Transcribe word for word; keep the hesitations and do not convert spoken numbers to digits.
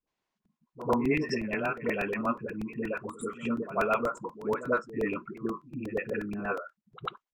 Conviene señalar que el alemán permite la construcción de palabras compuestas de longitud indeterminada.